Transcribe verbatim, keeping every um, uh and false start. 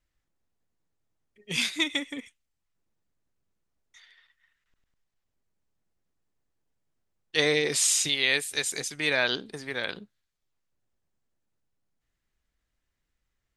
Eh, sí, es, es, es viral, es viral.